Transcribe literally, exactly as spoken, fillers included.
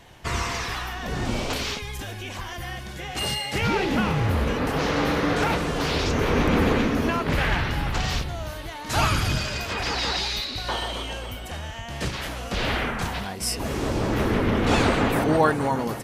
Nice. Four normal attacks.